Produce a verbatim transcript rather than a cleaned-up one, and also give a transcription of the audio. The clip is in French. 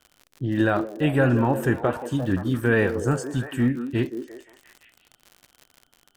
Il a également fait partie de divers instituts et